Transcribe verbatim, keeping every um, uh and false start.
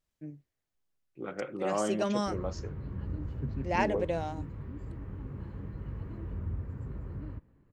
Mm. La, Pero la hay así mucho, como, pero la hace claro, igual. pero